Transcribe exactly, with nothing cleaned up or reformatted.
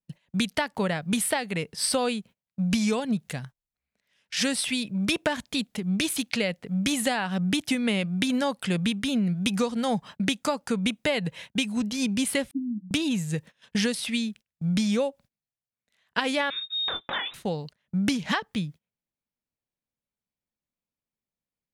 bitácora, bisagre, soy biónica. Je suis bipartite, bicyclette, bizarre, bitumé, binocle, bibine, bigorneau, bicoque, bipède, bigoudi, bicéphale, bise. Je suis bio. I am full. Be happy.